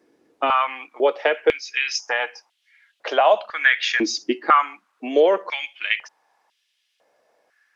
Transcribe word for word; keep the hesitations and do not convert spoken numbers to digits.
um, what happens is that cloud connections become more complex